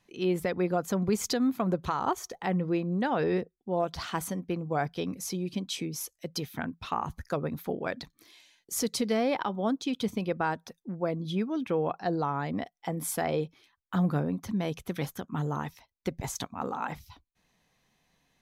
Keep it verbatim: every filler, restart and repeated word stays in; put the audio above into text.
is that we got some wisdom from the past and we know what hasn't been working, so you can choose a different path going forward. So today I want you to think about when you will draw a line and say, I'm going to make the rest of my life the best of my life.